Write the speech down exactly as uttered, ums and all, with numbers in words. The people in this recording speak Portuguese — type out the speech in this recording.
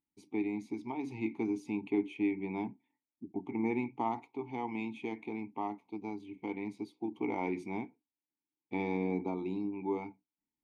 Experiências mais ricas, assim, que eu tive, né? O primeiro impacto realmente é aquele impacto das diferenças culturais, né? É, da língua,